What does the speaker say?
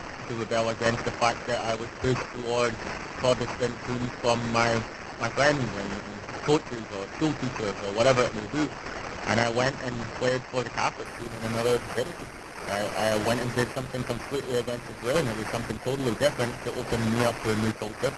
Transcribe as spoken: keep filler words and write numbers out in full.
to rebel against the fact that I was pushed towards Protestant themes from my, my friends and, and coaches or school teachers or whatever it may be. And I went and played for the Catholic team in another city. I, I went and did something completely against the grain. It was something totally different to open me up to a new culture.